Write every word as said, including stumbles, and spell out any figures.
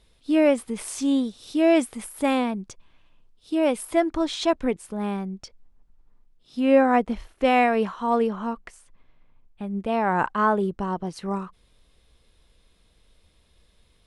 Here is the sea, here is the sand, here is simple shepherd's land. Here are the fairy hollyhocks, and there are Ali Baba's rock.